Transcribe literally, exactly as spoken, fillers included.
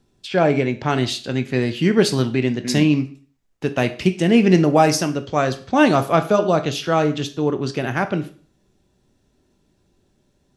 Australia getting punished, I think, for their hubris a little bit in the mm. team that they picked, and even in the way some of the players were playing. I, I felt like Australia just thought it was going to happen.